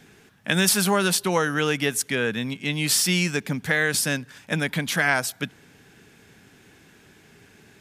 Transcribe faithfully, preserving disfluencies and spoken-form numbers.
And this is where the story really gets good. And, and you see the comparison and the contrast. But